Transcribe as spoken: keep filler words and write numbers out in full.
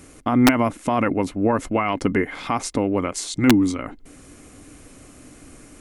I never thought it was worthwhile to be hostile with a snoozer.